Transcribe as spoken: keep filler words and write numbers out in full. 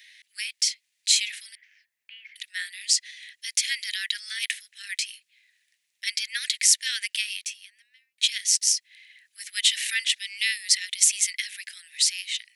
Wit, cheerfulness, decent manners, attended our delightful party, and did not expel the gaiety and the merry jests with which a Frenchman knows how to season every conversation.